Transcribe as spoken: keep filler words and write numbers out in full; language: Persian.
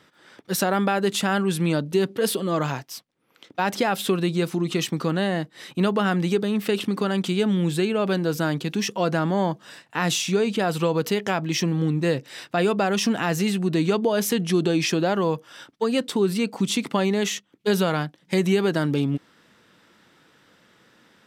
پسرم بعد چند روز میاد دپرس و ناراحت. بعد که افسردگی فروکش میکنه، اینا با همدیگه به این فکر میکنن که یه موزه‌ای را بندازن که توش آدما اشیایی که از رابطه قبلیشون مونده و یا براشون عزیز بوده یا باعث جدایی شده رو با یه توضیح کوچیک پایینش بذارن، هدیه بدن به این موزه.